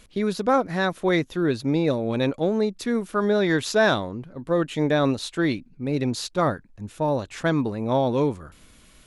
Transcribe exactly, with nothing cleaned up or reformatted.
He was about halfway through his meal when an only too familiar sound, approaching down the street, made him start and fall a-trembling all over.